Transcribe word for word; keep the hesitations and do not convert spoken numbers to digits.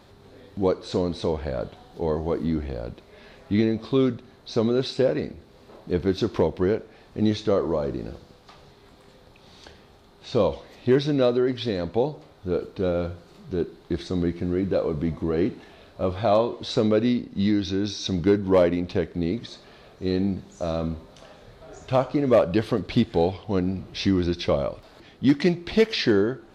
what so-and-so had or what you had. You can include some of the setting if it's appropriate, and you start writing it. So here's another example that, uh, that if somebody can read, that would be great, of how somebody uses some good writing techniques in um, talking about different people when she was a child. You can picture